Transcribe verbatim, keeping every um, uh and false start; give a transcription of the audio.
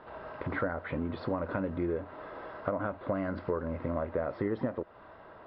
contraption. You just want to kind of do the, I don't have plans for it or anything like that, so you're just going to have to